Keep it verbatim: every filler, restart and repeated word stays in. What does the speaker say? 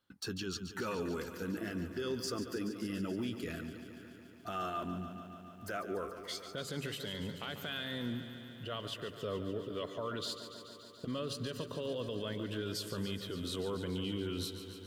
to just go with and, and build something in a weekend um, that works. That's interesting. I find JavaScript the, the hardest, the most difficult of the languages for me to absorb and use